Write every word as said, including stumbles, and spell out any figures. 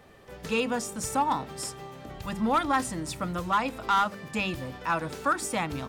gave us the Psalms, with more lessons from the life of David out of First Samuel